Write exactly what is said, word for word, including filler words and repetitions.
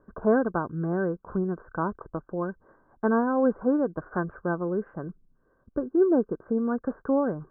cared about Mary, Queen of Scots, before, and I always hated the French Revolution. But you make it seem like a story.